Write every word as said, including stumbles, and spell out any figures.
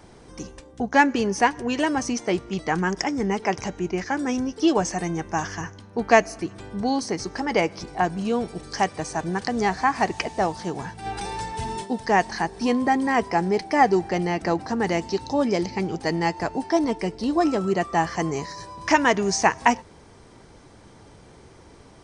Ukan pinsa wila masista ipita mancañana caltapireja mainiki wasarañapaja. Ukatsti, buses ukameraki, avión ukata sarnacañaja harkata ojewa. Ukatja tienda naka mercado ukanaka ukamaraki qolla alhañ utanaka ukanaka kiwa llawirataja nej. Kamarusa